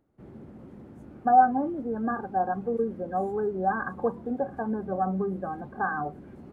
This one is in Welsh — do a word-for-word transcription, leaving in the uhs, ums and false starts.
Mae angen iddi ymarfer am flwyddyn o leia ac wedyn dechrau meddwl am lwyddo yn y prawf.